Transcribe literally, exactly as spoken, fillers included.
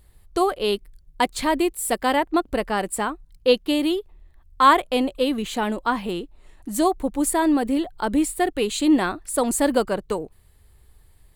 तो एक आच्छादित सकारात्मक प्रकारचा एकेरी आरएनए विषाणू आहे जो फुफ्फुसांमधील अभिस्तर पेशींना संसर्ग करतो.